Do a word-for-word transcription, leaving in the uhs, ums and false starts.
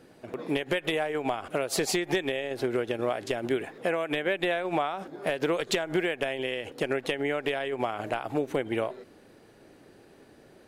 နေဘက်တရားရုံးမှာအဲ့တော့စစ်ဆေးသင့်တယ်ဆိုတော့ကျွန်တော်တို့အကြံပြုတယ်အဲ့တော့နေဘက်တရားရုံးမှာအဲသူတို့အကြံပြုတဲ့အတိုင်းလဲကျွန်တော်ကြံမီရောတရားရုံးမှာဒါအမှုဖွင့်ပြီးတော့